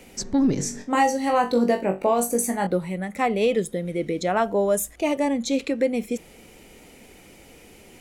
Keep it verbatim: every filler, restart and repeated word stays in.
por mês. Mas o relator da proposta, senador Renan Calheiros, do M D B de Alagoas, quer garantir que o benefício